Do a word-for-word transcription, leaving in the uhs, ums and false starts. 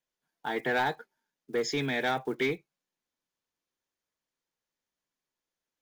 Iterac, Bessie Mera Putti.